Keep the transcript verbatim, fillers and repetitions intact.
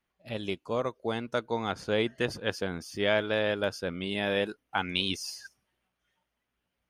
El licor cuenta con aceites esenciales de la semilla del anís.